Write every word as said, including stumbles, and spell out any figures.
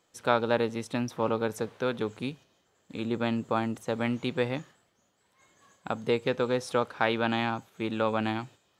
इसका अगला resistance follow कर सकते हो जो कि इलेवन पॉइंट सेवेंटी पे है। अब देखें तो गए स्टॉक हाई बनाया फिर लो बनाया,